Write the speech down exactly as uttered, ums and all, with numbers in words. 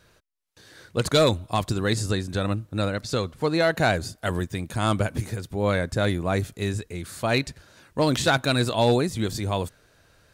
Let's go. Off to the races, ladies and gentlemen. Another episode for the archives. Everything Combat, because, boy, I tell you, life is a fight. Rolling shotgun as always. U F C Hall of